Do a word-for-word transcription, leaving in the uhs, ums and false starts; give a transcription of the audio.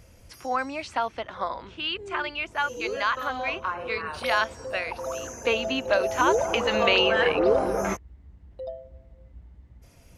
Form yourself at home. Keep telling yourself you're not hungry, you're just thirsty. Baby Botox is amazing.